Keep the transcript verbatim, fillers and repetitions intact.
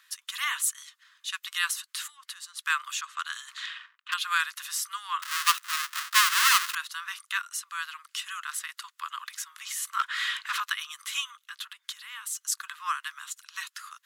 gräs i. Köpte gräs för tvåtusen spänn och tjoffade i. Kanske var jag lite för snål med vatten. För efter en vecka så började de krulla sig i topparna och liksom vissna. Jag fattar ingenting. Jag trodde gräs skulle vara det mest lättskötta.